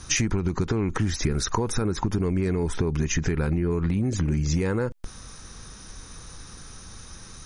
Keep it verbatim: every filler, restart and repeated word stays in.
și producătorul Christian Scott s-a născut în o mie nouă sute optzeci și trei la New Orleans, Louisiana,